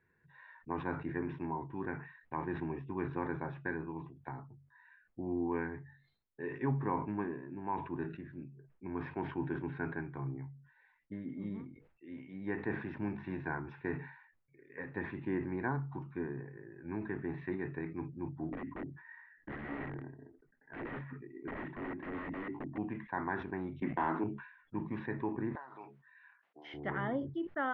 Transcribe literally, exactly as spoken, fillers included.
Nós já tivemos numa altura, talvez umas duas horas à espera do resultado. O, eh, eh, eu próprio, numa, numa altura, tive umas consultas no Santo António e, Uhum. e- e- e até fiz muitos exames, que até fiquei admirado porque nunca pensei até que no, no público, eh, eu costumo dizer que o público está mais bem equipado do que o setor privado. O, Está eh, equipado.